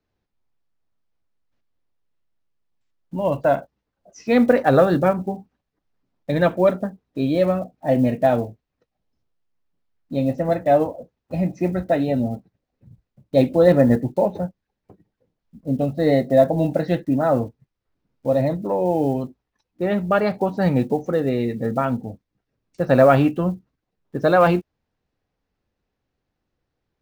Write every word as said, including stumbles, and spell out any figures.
No, o sea, siempre al lado del banco hay una puerta que lleva al mercado. Y en ese mercado es- siempre está lleno. Y ahí puedes vender tus cosas. Entonces te da como un precio estimado. Por ejemplo, tienes varias cosas en el cofre de- del banco. Te sale bajito. Te sale bajito.